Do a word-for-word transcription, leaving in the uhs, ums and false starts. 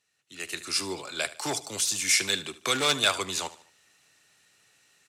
Il y a quelques jours, la Cour constitutionnelle de Pologne a remis en